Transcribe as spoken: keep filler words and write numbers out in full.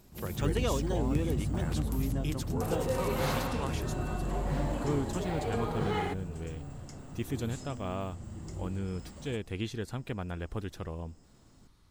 전 세계 어디나 의외가 있으면 그 소위나 그런 국가에서 그 처신을 잘못하면은 왜 디스전 했다가 어느 축제 대기실에서 함께 만난 래퍼들처럼